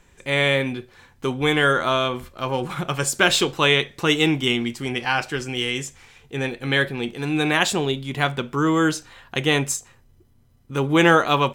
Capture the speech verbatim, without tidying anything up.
And the winner of of a, of a special play play-in game between the Astros and the A's in the American League. And in the National League, you'd have the Brewers against the winner of a